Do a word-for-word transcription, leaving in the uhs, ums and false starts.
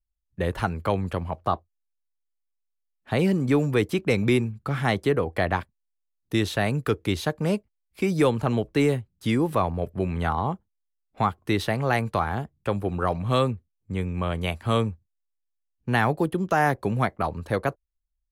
để thành công trong học tập. Hãy hình dung về chiếc đèn pin có hai chế độ cài đặt. Tia sáng cực kỳ sắc nét khi dồn thành một tia chiếu vào một vùng nhỏ, hoặc tia sáng lan tỏa trong vùng rộng hơn nhưng mờ nhạt hơn. Não của chúng ta cũng hoạt động theo cách